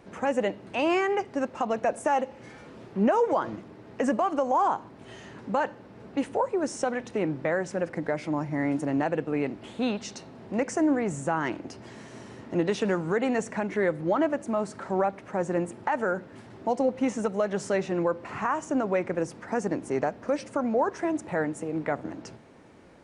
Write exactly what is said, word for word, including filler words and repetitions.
president and to the public that said no one is above the law. But before he was subject to the embarrassment of congressional hearings and inevitably impeached, Nixon resigned. In addition to ridding this country of one of its most corrupt presidents ever, multiple pieces of legislation were passed in the wake of his presidency that pushed for more transparency in government.